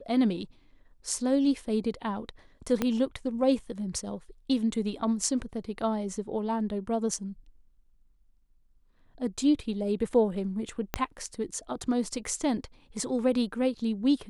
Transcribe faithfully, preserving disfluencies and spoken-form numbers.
enemy, slowly faded out till he looked the wraith of himself even to the unsympathetic eyes of Orlando Brotherson. A duty lay before him which would tax to its utmost extent his already greatly weakened